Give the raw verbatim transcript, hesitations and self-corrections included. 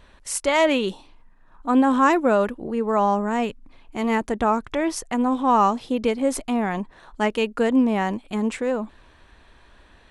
Steady! On the high road we were all right, and at the doctor's and the hall he did his errand like a good man and true.